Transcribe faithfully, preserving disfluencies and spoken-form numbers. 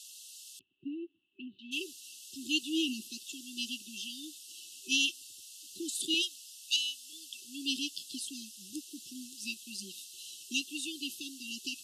peut agir pour réduire la fracture numérique de genre et construire un monde numérique qui soit beaucoup plus inclusif. L'inclusion des femmes dans la tech